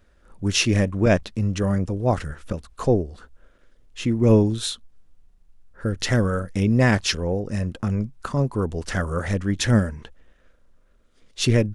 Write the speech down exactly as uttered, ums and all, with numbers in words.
which she had wet in drawing the water, felt cold. She rose. Her terror, a natural and unconquerable terror, had returned. She had